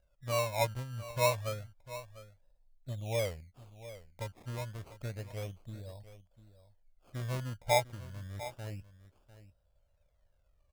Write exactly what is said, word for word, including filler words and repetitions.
No, I didn't tell her in words, but she understood a great deal. She heard me talking in her sleep.